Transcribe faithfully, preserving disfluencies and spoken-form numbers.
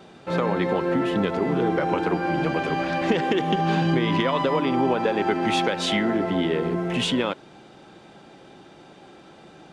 Ça, on les compte plus s'il y en a trop. Là. Ben, pas trop, il n'y en a pas trop. Mais j'ai hâte d'avoir les nouveaux modèles un peu plus spacieux, puis euh, plus silencieux.